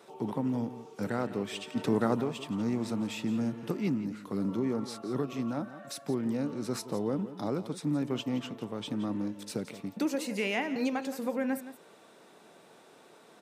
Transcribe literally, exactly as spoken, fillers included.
ogromną radość i tą radość my ją zanosimy do innych, kolędując rodzina wspólnie ze stołem, ale to co najważniejsze to właśnie mamy w cerkwi. Dużo się dzieje, nie ma czasu w ogóle na